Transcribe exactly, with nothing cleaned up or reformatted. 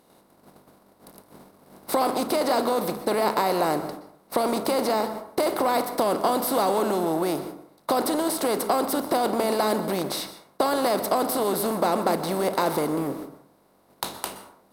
From Ikeja go Victoria Island. From Ikeja, take right turn onto Awolowo Way. Continue straight onto Third Mainland Bridge. Turn left onto Ozumba Mbadiwe Avenue.